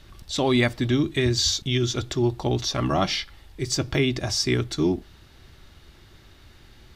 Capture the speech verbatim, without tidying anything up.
So all you have to do is use a tool called SEMrush. It's a paid S E O tool.